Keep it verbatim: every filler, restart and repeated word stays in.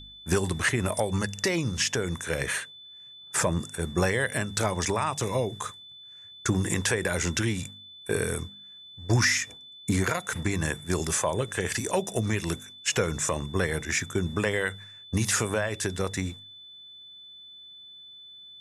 wilde beginnen al meteen steun kreeg van uh, Blair. En trouwens later ook, toen in tweeduizend drie uh, Bush Irak binnen wilde vallen, kreeg hij ook onmiddellijk steun van Blair. Dus je kunt Blair niet verwijten dat hij